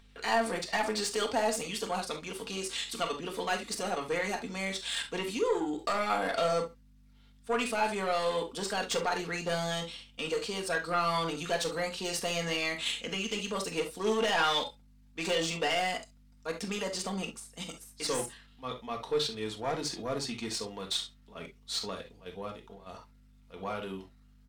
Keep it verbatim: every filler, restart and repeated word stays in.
Average. Average is still passing. You still gonna have some beautiful kids. You still have a beautiful life. You can still have a very happy marriage. But if you are a forty-five year old, just got your body redone, and your kids are grown, and you got your grandkids staying there, and then you think you're supposed to get flued out because you bad, like, to me that just don't make sense. It's so my my question is, why does he, why does he get so much like slack? Like why why like why do